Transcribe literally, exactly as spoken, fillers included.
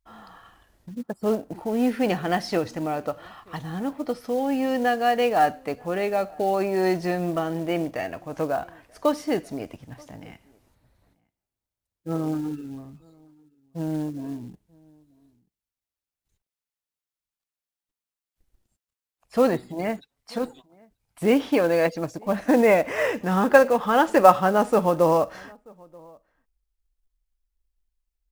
なんかそうこういう風に話をしてもらうと、あ、なるほど、そういう流れがあって、これがこういう順番でみたいなことが少しずつ見えてきましたね。うん。うん。そうですね。ちょぜひお願いします。これはね、なかなか話せば話すほど、